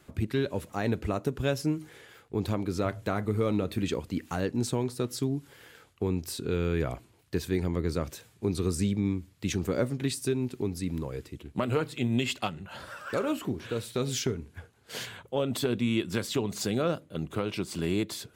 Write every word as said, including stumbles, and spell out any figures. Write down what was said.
Kapitel auf eine Platte pressen und haben gesagt, da gehören natürlich auch die alten Songs dazu. Und äh, ja, deswegen haben wir gesagt, unsere sieben, die schon veröffentlicht sind und sieben neue Titel. Man hört es ihnen nicht an. Ja, das ist gut, das, das ist schön. Und äh, die Sessionssingle, ein Kölsches Lied,